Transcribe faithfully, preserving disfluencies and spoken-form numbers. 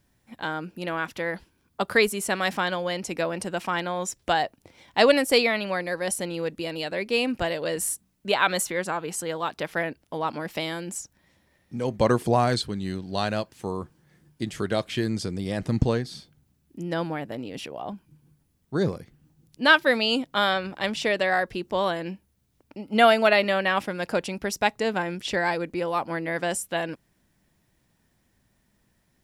um, you know, after a crazy semifinal win to go into the finals. But I wouldn't say you're any more nervous than you would be any other game, but it was, the atmosphere is obviously a lot different, a lot more fans. No butterflies when you line up for introductions and the anthem plays? No more than usual. Really? Not for me. Um, I'm sure there are people, and knowing what I know now from the coaching perspective, I'm sure I would be a lot more nervous than